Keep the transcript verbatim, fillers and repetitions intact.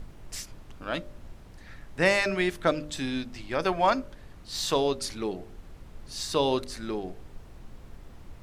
right? Then we've come to the other one, Swords Law. Swords Law.